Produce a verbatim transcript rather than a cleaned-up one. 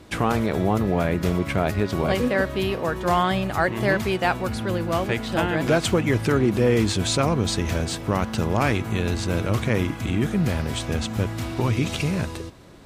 trying it one way, then we try it his way. Play therapy or drawing, art mm-hmm. therapy, that works really well Takes with children. Time. That's what your thirty days of celibacy has brought to light, is that, okay, you can manage this, but boy, he can't.